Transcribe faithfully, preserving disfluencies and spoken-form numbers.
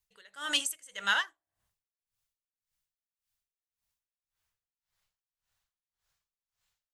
¿Cómo me dijiste que se llamaba?